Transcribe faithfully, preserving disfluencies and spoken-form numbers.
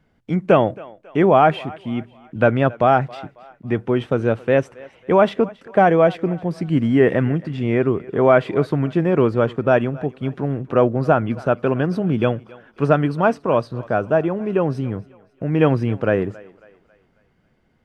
Então, eu acho que, da minha parte, depois de fazer a festa, eu acho que eu, cara, eu acho que eu não conseguiria. É muito dinheiro. Eu acho, eu sou muito generoso. Eu acho que eu daria um pouquinho para um, para alguns amigos, sabe? Pelo menos um milhão. Para os amigos mais próximos, no caso. Daria um milhãozinho. Um milhãozinho para eles.